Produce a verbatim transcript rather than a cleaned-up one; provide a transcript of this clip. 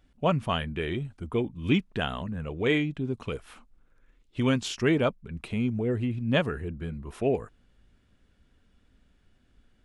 One fine day the goat leaped down and away to the cliff. He went straight up and came where he never had been before.